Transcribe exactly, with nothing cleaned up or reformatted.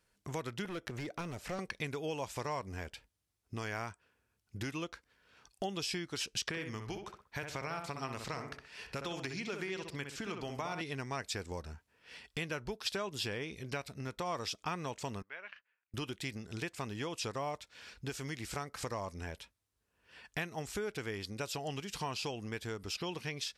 wordt het duidelijk wie Anne Frank in de oorlog verraden heeft. Nou ja, duidelijk. Onderzoekers schreven een boek, Het Verraad van Anne Frank, dat over de hele wereld met vele bombardie in de markt zet worden. In dat boek stelden zij dat notaris Arnold van den Berg, door de tijden lid van de Joodse Raad, de familie Frank verraden heeft. En om voor te wezen dat ze onderuit gaan zullen met hun beschuldigings,